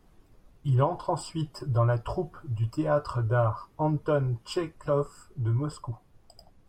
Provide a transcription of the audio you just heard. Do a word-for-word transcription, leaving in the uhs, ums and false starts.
Il entre ensuite dans la troupe du théâtre d'art Anton Tchekhov de Moscou.